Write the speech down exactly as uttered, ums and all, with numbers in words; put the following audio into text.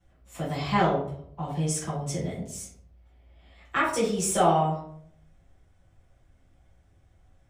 for the help of his countenance. After he saw